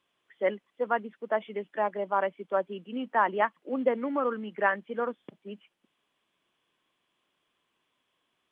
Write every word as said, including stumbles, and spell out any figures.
Se va discuta și despre agravarea situației din Italia, unde numărul migranților sosiți